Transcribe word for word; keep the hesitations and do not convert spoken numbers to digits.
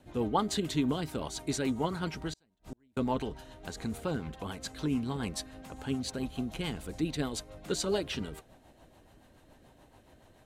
The one two two Mythos is a one hundred percent Reaver model, as confirmed by its clean lines, a painstaking care for details, the selection of